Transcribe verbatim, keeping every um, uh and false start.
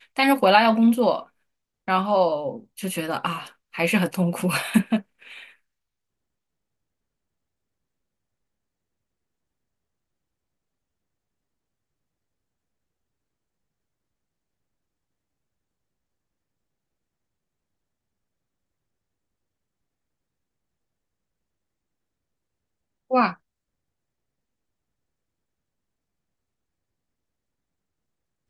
但是回来要工作，然后就觉得啊，还是很痛苦。哇，